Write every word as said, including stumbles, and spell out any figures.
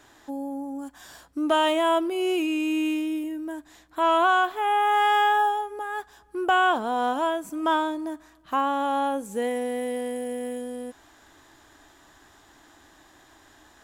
בימים ההם בזמן הזה